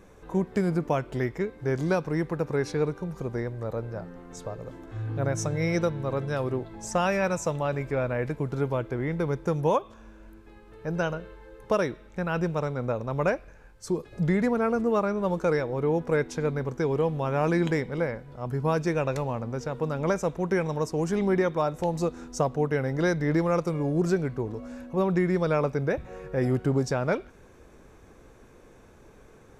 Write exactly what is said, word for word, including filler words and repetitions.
കൂട്ടിനൊരു പാട്ടിലേക്ക് എല്ലാ പ്രിയപ്പെട്ട പ്രേക്ഷകർക്കും ഹൃദയം നിറഞ്ഞ സ്വാഗതം. അങ്ങനെ സംഗീതം നിറഞ്ഞ ഒരു സായാഹ്നം സമ്മാനിക്കുവാനായിട്ട് കൂട്ടിനൊരു പാട്ട് വീണ്ടും എത്തുമ്പോൾ എന്താണ് പറയൂ. ഞാൻ ആദ്യം പറയുന്നത് എന്താണ്, നമ്മുടെ ഡി ഡി മലയാളം എന്ന് പറയുന്നത് നമുക്കറിയാം ഓരോ പ്രേക്ഷകരുടെയും പ്രത്യേക ഓരോ മലയാളികളുടെയും അല്ലേ അവിഭാജ്യ ഘടകമാണ്. എന്താ വെച്ചാൽ അപ്പോൾ ഞങ്ങളെ സപ്പോർട്ട് ചെയ്യണം, നമ്മുടെ സോഷ്യൽ മീഡിയ പ്ലാറ്റ്ഫോംസ് സപ്പോർട്ട് ചെയ്യണം, എങ്കിലേ ഡി ഡി മലയാളത്തിന് ഒരു ഊർജ്ജം കിട്ടുള്ളൂ. അപ്പോൾ നമ്മൾ ഡി ഡി മലയാളത്തിൻ്റെ യൂട്യൂബ് ചാനൽ